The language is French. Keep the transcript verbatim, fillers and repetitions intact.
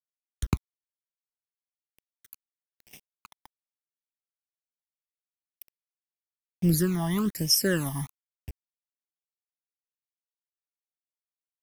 Nous aimerions ta sœur.